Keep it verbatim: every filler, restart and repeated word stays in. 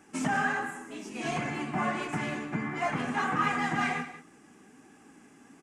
Stolz, ich gehe in die Politik, für mich auf meine Recht.